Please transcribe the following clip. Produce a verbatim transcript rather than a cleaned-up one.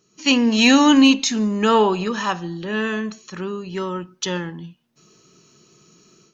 Everything you need to know you have learned through your journey.